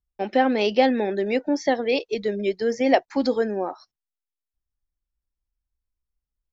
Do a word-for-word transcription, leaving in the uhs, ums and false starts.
permet également de mieux conserver et de mieux doser la poudre noire.